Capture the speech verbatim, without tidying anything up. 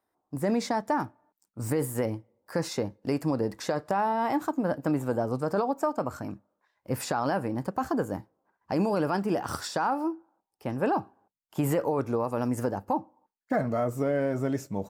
זה מי שאתה. וזה קשה להתמודד כשאתה, אין לך את המזוודה הזאת ואתה לא רוצה אותה בחיים. אפשר להבין את הפחד הזה. האם הוא רלוונטי לעכשיו? כן ולא. כי זה עוד לא, אבל המזוודה פה. כן, ואז זה, זה לסמוך